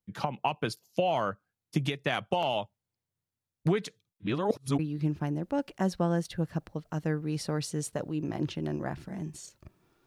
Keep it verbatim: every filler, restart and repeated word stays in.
come up as far to get that ball, which you can find their book as well as to a couple of other resources that we mention and reference.